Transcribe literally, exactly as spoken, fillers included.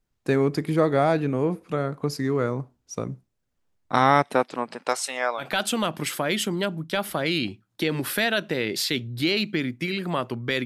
Tem eu ter que jogar de novo pra conseguir o elo, sabe? Ah, tá, tu não tentar sem ela. Να κάτσω να προσφαίσω μια μπουκιά φαΐ και μου φέρατε σε γκέι περιτύλιγμα το